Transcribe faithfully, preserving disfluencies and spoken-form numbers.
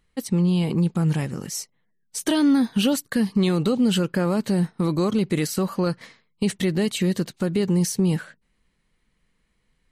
Мне не понравилось. Странно, жестко, неудобно, жарковато, в горле пересохло, и в придачу этот победный смех.